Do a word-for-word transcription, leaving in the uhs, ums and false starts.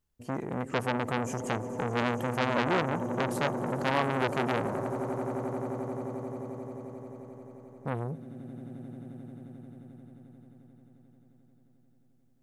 Ki mikrofonla konuşurken o volüm falan oluyor mu? Yoksa tamamen yok ediyor mu? Hı hı.